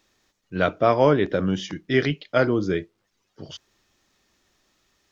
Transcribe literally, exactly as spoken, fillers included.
La parole est à Monsieur Éric Alauzet, pour